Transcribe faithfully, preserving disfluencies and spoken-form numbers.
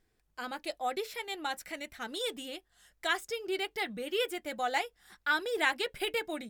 আমাকে অডিশনের মাঝখানে থামিয়ে দিয়ে কাস্টিং ডিরেক্টর বেরিয়ে যেতে বলায় আমি রাগে ফেটে পড়ি।